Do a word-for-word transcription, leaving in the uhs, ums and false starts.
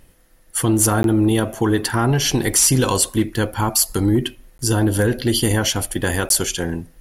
Von seinem neapolitanischen Exil aus blieb der Papst bemüht, seine weltliche Herrschaft wiederherzustellen.